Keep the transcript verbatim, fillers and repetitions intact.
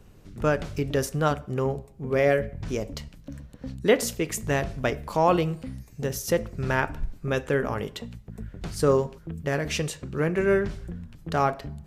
but it does not know where yet. Let's fix that by calling the setMap method on it. So directions renderer dot